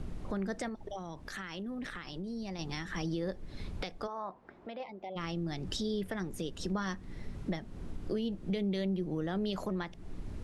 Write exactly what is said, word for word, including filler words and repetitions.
คนก็จะมาหลอกขายนู่นขายนี่อะไรเงี้ยค่ะเยอะแต่ก็ไม่ได้อันตรายเหมือนที่ฝรั่งเศสที่ว่าแบบอุ้ยเดินเดินอยู่แล้วมีคนมา